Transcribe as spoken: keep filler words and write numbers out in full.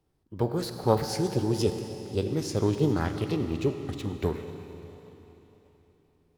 بہٕ گوس خوفہٕ سۭتۍ روٗزتھ ییٚلہ مےٚ سروجنی مارکیٹن نیٚچو أچھم ڈوٚل۔